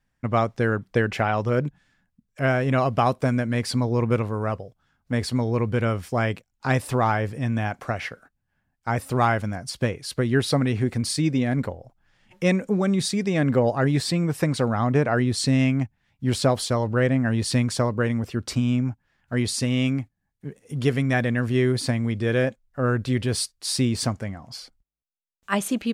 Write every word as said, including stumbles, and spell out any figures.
about their, their childhood, uh, you know, about them that makes them a little bit of a rebel, makes them a little bit of like, I thrive in that pressure. I thrive in that space. But you're somebody who can see the end goal. And when you see the end goal, are you seeing the things around it? Are you seeing yourself celebrating? Are you seeing celebrating with your team? Are you seeing giving that interview saying we did it? Or do you just see something else? I see people